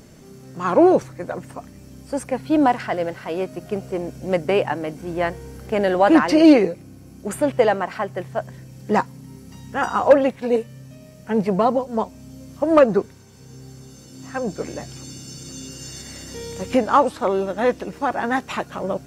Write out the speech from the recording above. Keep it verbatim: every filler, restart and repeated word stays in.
معروف هذا الفقر. سوسكا في مرحله من حياتك كنت متضايقه ماديا؟ كان الوضع كتير. وصلت لمرحله الفقر؟ لا لا اقول لك ليه؟ عندي بابا وماما هم دول الحمد لله. لكن اوصل لغايه الفقر انا اضحك على طول.